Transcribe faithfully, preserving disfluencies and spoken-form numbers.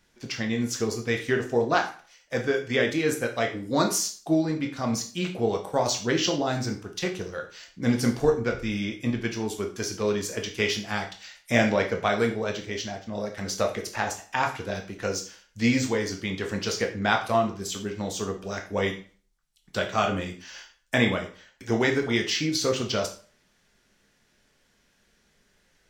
the training and skills that they've heretofore lacked. And the, the idea is that like once schooling becomes equal across racial lines in particular, then it's important that the Individuals with Disabilities Education Act and like the Bilingual Education Act and all that kind of stuff gets passed after that, because these ways of being different just get mapped onto this original sort of black-white dichotomy. Anyway, the way that we achieve social justice